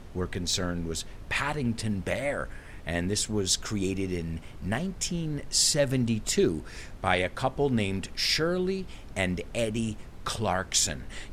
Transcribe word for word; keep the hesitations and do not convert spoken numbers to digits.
were concerned was Paddington Bear. And this was created in nineteen seventy-two by a couple named Shirley and Eddie Clarkson.